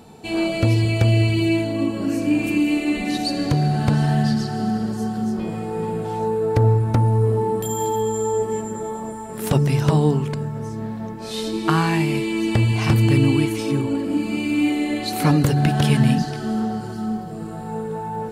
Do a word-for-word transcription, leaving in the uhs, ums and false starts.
For behold, I have been with you from the beginning.